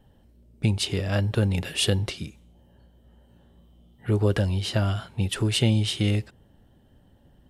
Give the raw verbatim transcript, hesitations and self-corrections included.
并且安顿你的身体。如果等一下你出现一些